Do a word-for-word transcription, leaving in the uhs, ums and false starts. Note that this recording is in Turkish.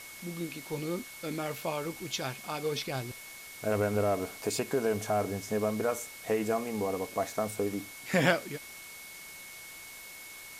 Bugünkü konuğum Ömer Faruk Uçar. Abi hoş geldin. Merhaba Ender abi. Teşekkür ederim çağırdığın için. Ben biraz heyecanlıyım bu arada, bak baştan söyleyeyim.